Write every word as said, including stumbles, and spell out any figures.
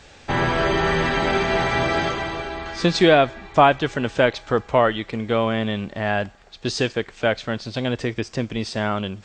Since you have five different effects per part, you can go in and add specific effects. For instance, I'm going to take this timpani sound and